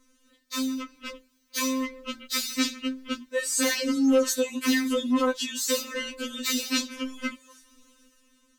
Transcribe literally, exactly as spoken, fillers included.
They say the words they care for much, you say they can leave.